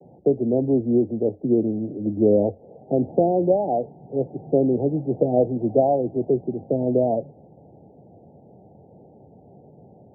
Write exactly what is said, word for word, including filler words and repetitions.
spent a number of years investigating the jail, and found out, after spending hundreds of thousands of dollars, what they could have found out